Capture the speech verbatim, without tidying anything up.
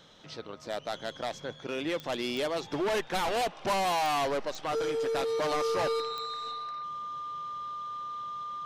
Четверть атака красных крыльев. Алиева с двойка. Опа! Вы посмотрите, как Балашов